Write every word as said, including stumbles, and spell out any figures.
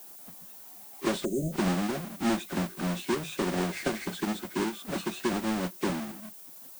La següent comanda mostra informació sobre les xarxes sense fils associades amb l'autònom.